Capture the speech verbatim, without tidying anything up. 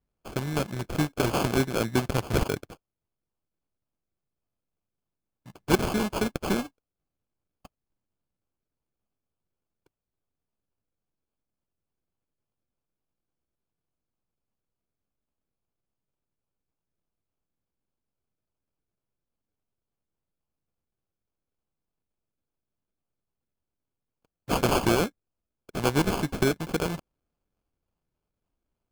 verhindert eine Flugzeit jeden Tag perfekt. Film, Film, Film? Aber wird es geklärt, verdammt?